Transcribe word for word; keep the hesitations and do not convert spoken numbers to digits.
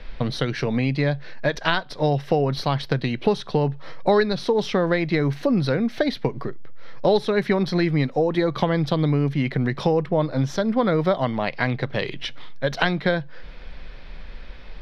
on social media at at or forward slash the D Plus Club, or in the Sorcerer Radio Fun Zone Facebook group. Also, if you want to leave me an audio comment on the movie, you can record one and send one over on my Anchor page at anchor